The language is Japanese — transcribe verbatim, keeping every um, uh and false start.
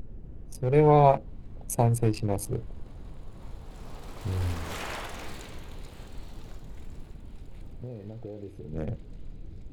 それは賛成します。うん。ねえ、なんか嫌ですよね。